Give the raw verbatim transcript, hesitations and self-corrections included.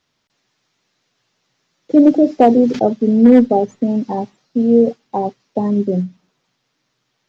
Clinical studies of the new vaccine are still outstanding.